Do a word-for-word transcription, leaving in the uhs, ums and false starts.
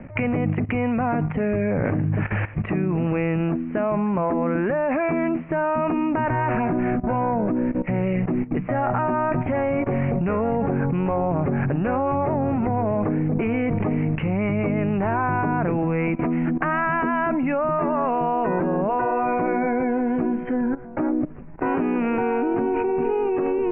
And it's again my turn to win some or learn some, but I won't hesitate no more, no more. It cannot wait. I'm yours.